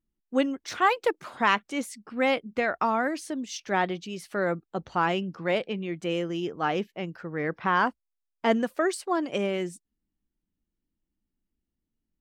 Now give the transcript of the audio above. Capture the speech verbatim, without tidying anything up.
When trying to practice grit, there are some strategies for a- applying grit in your daily life and career path. And the first one is